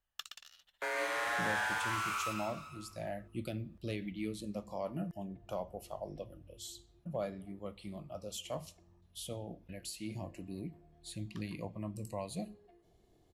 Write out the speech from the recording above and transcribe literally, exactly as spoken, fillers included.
The kitchen picture mode is that you can play videos in the corner on top of all the windows while you're working on other stuff. So let's see how to do it. Simply open up the browser